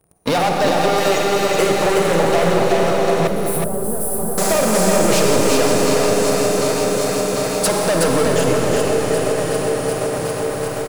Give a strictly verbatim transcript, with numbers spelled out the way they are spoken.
यहाँ तक कि एक कौल के मुताबिक सत्तर नबियों को शहीद किया, सत्तर नबियों को शहीद किया।